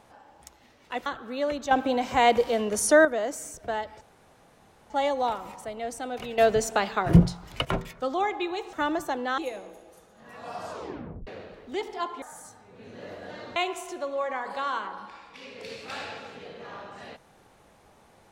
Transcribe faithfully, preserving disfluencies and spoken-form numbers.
I'm not really jumping ahead in the service, but play along, because I know some of you know this by heart. The Lord be with you. Promise I'm not you. No. Lift up your thanks to the Lord our God.